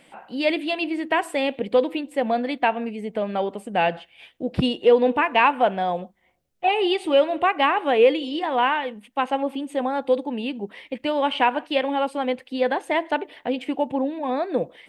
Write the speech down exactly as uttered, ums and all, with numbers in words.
E ele vinha me visitar sempre. Todo fim de semana ele estava me visitando na outra cidade. O que eu não pagava, não. É isso, eu não pagava. Ele ia lá, passava o fim de semana todo comigo. Então eu achava que era um relacionamento que ia dar certo, sabe? A gente ficou por um ano.